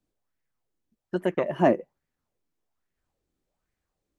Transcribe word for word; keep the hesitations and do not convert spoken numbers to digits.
ちょっとだけ、はい。